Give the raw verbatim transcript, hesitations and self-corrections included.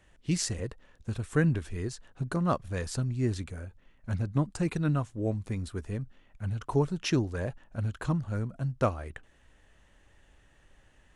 He said that a friend of his had gone up there some years ago, and had not taken enough warm things with him, and had caught a chill there, and had come home and died.